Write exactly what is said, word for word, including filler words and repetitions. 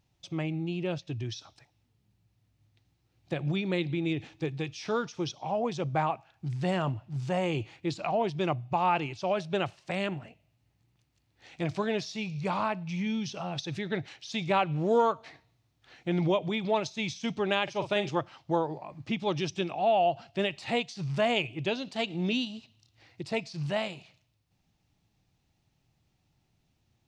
may need us to do something. That we may be needed. That the church was always about them, they. It's always been a body. It's always been a family. And if we're going to see God use us, if you're going to see God work in what we want to see, supernatural things where, where people are just in awe, then it takes they. It doesn't take me. It takes they.